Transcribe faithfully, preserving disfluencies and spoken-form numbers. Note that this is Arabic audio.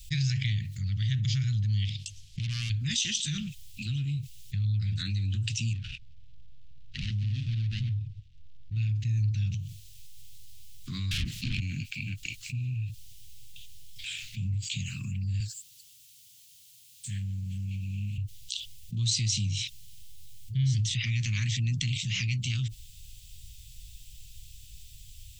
ذكاء، انا بحب اشغل دماغي. ماشي قشطه، يلا يلا بينا يلا بينا. عندي من دول كتير. لا ابتدي انت يلا. اه ممكن كتير، ممكن اقول لك. بص يا سيدي، انت في حاجات انا عارف ان انت ليك في الحاجات دي قوي.